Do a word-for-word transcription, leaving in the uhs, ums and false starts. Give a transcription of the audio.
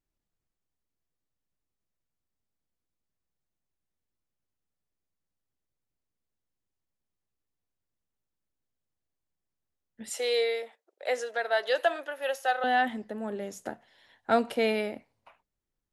Sí, eso es verdad. Yo también prefiero estar rodeada de gente molesta, aunque